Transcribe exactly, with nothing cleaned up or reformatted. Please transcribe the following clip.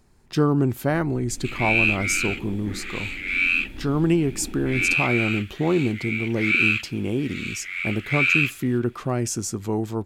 German families to colonize Soconusco. Germany experienced high unemployment in the late eighteen eighties, and the country feared a crisis of over